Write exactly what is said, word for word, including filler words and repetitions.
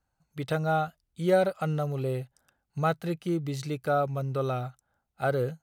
बिथाङा 'यार अन्नमुले', 'मातृ की बिजली का मंडोला' आरो